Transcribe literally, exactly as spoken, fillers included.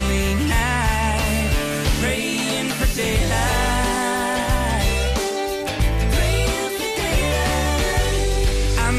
night, praying for daylight, praying for daylight. I'm